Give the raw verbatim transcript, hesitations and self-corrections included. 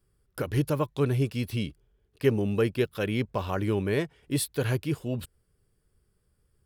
کبھی توقع نہیں کی تھی کہ ممبئی کے قریب پہاڑیوں میں اس طرح کی خوب